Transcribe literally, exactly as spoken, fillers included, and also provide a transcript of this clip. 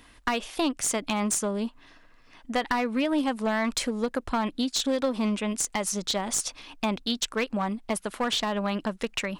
"I think," said Anne slowly, "that I really have learned to look upon each little hindrance as a jest, and each great one as the foreshadowing of victory."